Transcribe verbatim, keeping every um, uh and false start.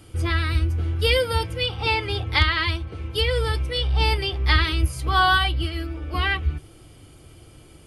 Times you looked me in the eye, you looked me in the eye and swore you